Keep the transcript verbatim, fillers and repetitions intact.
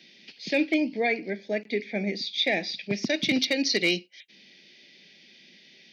Something bright reflected from his chest with such intensity